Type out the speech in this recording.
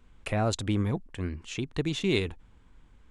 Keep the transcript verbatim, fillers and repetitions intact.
Cows to be milked and sheep to be sheared.